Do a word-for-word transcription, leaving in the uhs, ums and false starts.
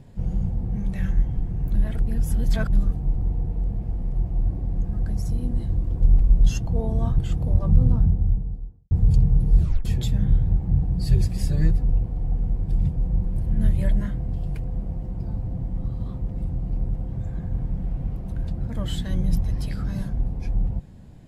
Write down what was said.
Да, наверное, вздрогнула. Магазины, школа. Школа была. Че? Че? Сельский совет? Наверное. Хорошее место, тихое.